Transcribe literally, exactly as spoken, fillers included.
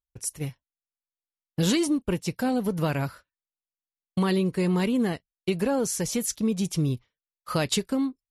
Жизнь протекала во дворах. Маленькая Марина играла с соседскими детьми, Хачиком